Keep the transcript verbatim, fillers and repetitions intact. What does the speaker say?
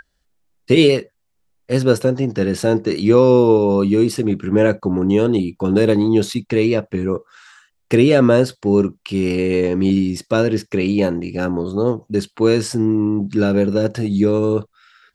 Sí, es bastante interesante. Yo, yo hice mi primera comunión y cuando era niño sí creía, pero creía más porque mis padres creían, digamos, ¿no? Después, mm, la verdad, yo